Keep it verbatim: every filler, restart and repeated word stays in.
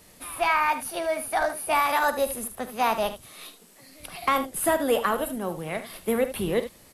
Sad. She was so sad. Oh, this is pathetic. And suddenly, out of nowhere, there appeared